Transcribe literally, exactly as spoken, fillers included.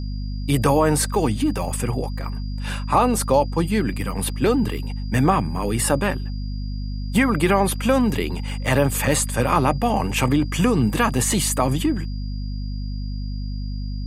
Idag är en skojig dag för Håkan. Han ska på julgransplundring med mamma och Isabelle. Julgransplundring är en fest för alla barn som vill plundra det sista av jul.